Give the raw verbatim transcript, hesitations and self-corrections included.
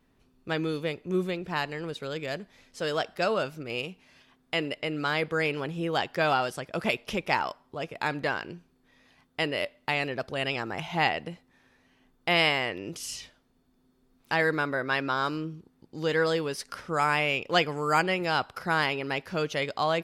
My moving moving pattern was really good. So he let go of me. And in my brain, when he let go, I was like, okay, kick out. Like, I'm done. And it, I ended up landing on my head. And I remember my mom literally was crying, like running up, crying. And my coach, I all I